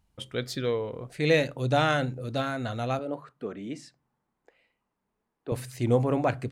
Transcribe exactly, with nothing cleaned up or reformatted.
Το... Φίλε, όταν, όταν ανάλαβε ο Χτωρίς, το φθινόπωρο που αρκεψε